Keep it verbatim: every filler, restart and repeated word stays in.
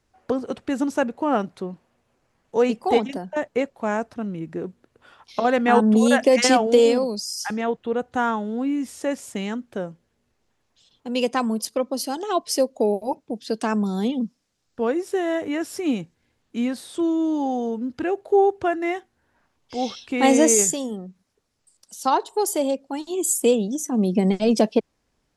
Eu tô pesando, sabe quanto? Me conta. Oitenta e quatro, amiga. Olha, minha altura Amiga é de um. A Deus. minha altura tá um e sessenta. Amiga, tá muito desproporcional pro seu corpo, pro seu tamanho. Pois é, e assim, isso me preocupa, né? Mas Porque. assim, só de você reconhecer isso, amiga, né? E de